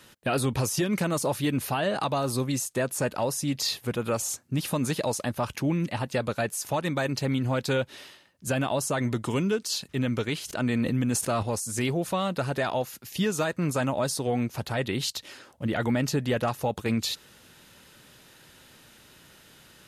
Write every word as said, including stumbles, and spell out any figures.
Ja, also passieren kann das auf jeden Fall, aber so wie es derzeit aussieht, wird er das nicht von sich aus einfach tun. Er hat ja bereits vor den beiden Terminen heute seine Aussagen begründet in einem Bericht an den Innenminister Horst Seehofer. Da hat er auf vier Seiten seine Äußerungen verteidigt und die Argumente, die er da vorbringt,